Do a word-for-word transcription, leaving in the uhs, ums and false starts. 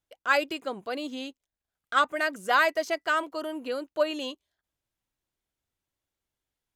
I. T. Company ही, आपणाक जाय तशें काम करून घेवन पयलीं